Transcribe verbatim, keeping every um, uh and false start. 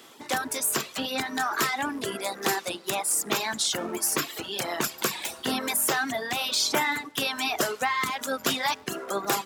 Don't disappear, no, I don't need another yes man. Show me some fear, give me some elation, give me a ride. We'll be like people on